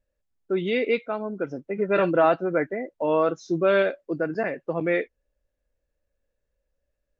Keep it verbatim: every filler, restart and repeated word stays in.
तो ये एक काम हम कर सकते हैं कि अगर हम रात में बैठे और सुबह उतर जाए तो हमें